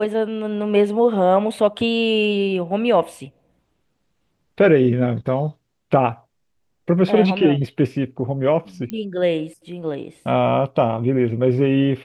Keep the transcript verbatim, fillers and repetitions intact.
coisa no no mesmo ramo, só que home office. Peraí, não, então, tá. Professora É, de quê home em office. específico? Home office? De inglês, de inglês. Ah, tá, beleza. Mas aí